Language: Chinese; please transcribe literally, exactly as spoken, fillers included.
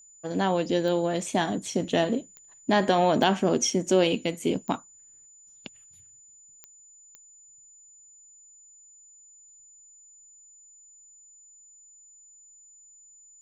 那我觉得我想去这里，那等我到时候去做一个计划。